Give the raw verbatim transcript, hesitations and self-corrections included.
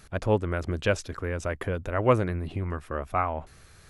I told him as majestically as I could that I wasn't in the humor for a foul.